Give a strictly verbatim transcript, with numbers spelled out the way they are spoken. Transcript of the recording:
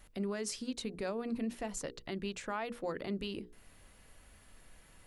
And was he to go and confess it, and be tried for it, and be...